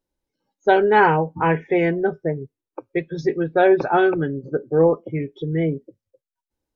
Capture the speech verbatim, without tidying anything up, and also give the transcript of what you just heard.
So now I fear nothing, because it was those omens that brought you to me.